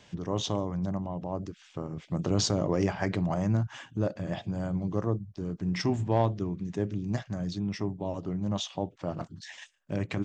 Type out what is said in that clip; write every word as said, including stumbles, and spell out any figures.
دراسة أو إننا مع بعض في في مدرسة أو أي حاجة معينة. لا، إحنا مجرد بنشوف بعض وبنتقابل إن إحنا عايزين نشوف بعض وإننا أصحاب فعلا. آه،